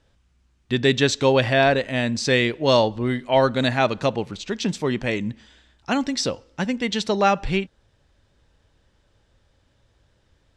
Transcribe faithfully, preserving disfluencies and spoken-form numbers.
Did they just go ahead and say, well, we are going to have a couple of restrictions for you, Peyton? I don't think so. I think they just allowed Peyton